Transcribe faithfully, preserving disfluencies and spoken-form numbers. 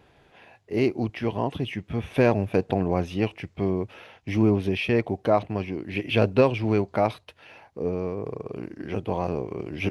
et où tu rentres et tu peux faire en fait ton loisir. Tu peux jouer aux échecs, aux cartes. Moi, je- j'ai- j'adore jouer aux cartes. Euh, j'adore, euh, je-